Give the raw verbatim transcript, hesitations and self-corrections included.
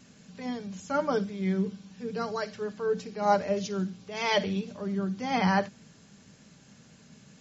offend some of you who don't like to refer to God as your daddy or your dad.